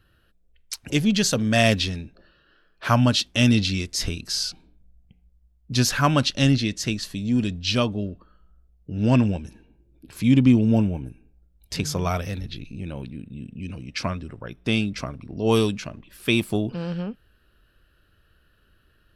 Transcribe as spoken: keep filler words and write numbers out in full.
if you just imagine how much energy it takes, just how much energy it takes for you to juggle one woman, for you to be one woman, takes a lot of energy. You know, you you you know, you're trying to do the right thing, you're trying to be loyal, you're trying to be faithful. Mm-hmm.